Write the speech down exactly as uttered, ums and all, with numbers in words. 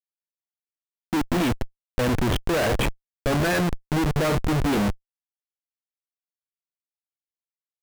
to eat and to stretch, a man would not begin.